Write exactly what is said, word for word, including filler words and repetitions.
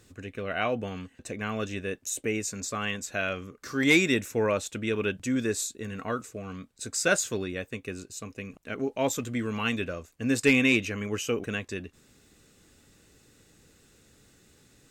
particular album, technology that space and science have created for us to be able to do this in an art form successfully, I think is something also to be reminded of. In this day and age, I mean, we're so connected.